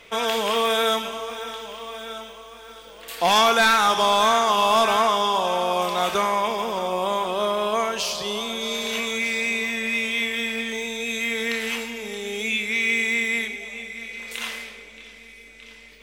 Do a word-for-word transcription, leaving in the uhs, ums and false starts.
آل بارا نداشتی